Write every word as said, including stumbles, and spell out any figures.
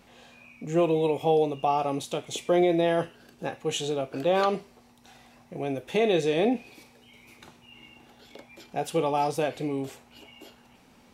drilled a little hole in the bottom, stuck a spring in there, and that pushes it up and down. And when the pin is in, that's what allows that to move